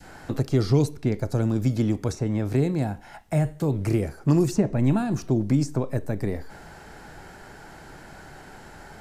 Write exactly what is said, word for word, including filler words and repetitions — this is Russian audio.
Но такие жесткие, которые мы видели в последнее время, это грех. Но мы все понимаем, что убийство — это грех.